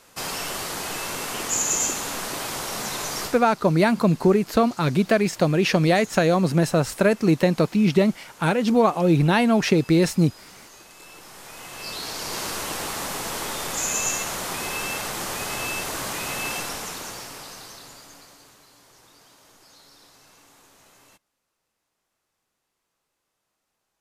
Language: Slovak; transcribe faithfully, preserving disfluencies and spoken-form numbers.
Spevákom Jankom Kuricom a gitaristom Rišom Jajcajom sme sa stretli tento týždeň a reč bola o ich najnovšej piesni.